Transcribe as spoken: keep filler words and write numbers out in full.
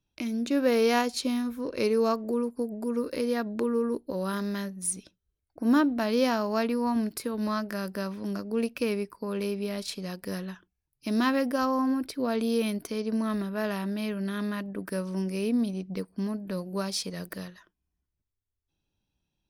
Enjuba eya kyenvu eri waggulu ku ggulu erya bbululu ow'amazzi. Ku mabbali awo waliwo omuti omwagaagavu nga guliko ebikoola ebya kiragala. Emabega w'omuti waliyo ente erimu amabala ameeru n'amaddugavu ng'eyimiridde ku muddo ogwa kiragala.